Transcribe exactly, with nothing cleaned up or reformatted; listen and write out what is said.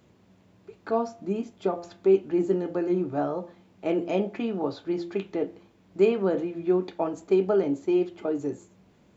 because these jobs paid reasonably well and entry was restricted they were reviewed on stable and safe choices